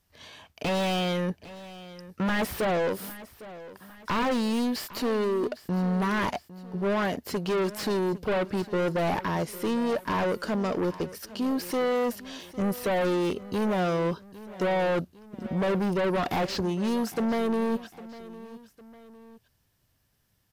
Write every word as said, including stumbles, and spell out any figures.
And myself, I used to not want to give to poor people that I see. I would come up with excuses and say, you know, they'll maybe they won't actually use the money.